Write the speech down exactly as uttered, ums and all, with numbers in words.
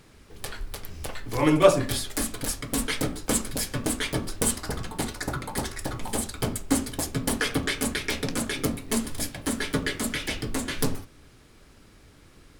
drum and bass, c'est plus...